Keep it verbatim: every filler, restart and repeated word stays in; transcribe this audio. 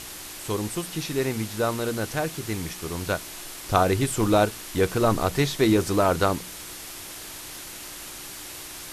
Sorumsuz kişilerin vicdanlarına terk edilmiş durumda. Tarihi surlar yakılan ateş ve yazılardan